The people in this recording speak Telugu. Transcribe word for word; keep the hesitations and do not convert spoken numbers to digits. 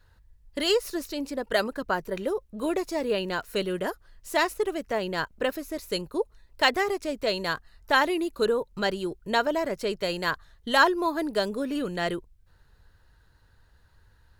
రే సృష్టించిన ప్రముఖ పాత్రల్లో గూఢచారి అయిన ఫెలుడా, శాస్త్రవేత్త అయిన ప్రొఫెసర్ శంకు, కథారచయిత అయిన తారిణి ఖురో మరియు నవలా రచయిత అయిన లాల్మోహన్ గంగూలీ ఉన్నారు.